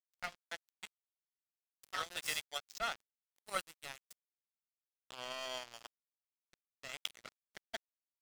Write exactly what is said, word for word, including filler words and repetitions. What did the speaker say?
You're only getting one side. For the Yankees. Oh, thank you.